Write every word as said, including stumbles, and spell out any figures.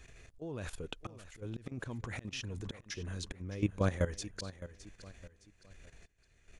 all effort after a living comprehension of the doctrine has been made by heretics.